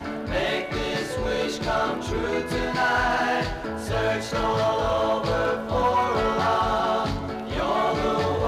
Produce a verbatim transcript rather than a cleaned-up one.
Make this wish come true tonight. Searched all over for a love. You're the